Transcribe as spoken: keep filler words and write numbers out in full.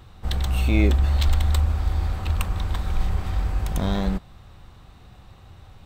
cube and